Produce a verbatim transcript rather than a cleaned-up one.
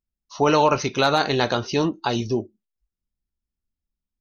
Fue luego reciclada en la canción "I Do".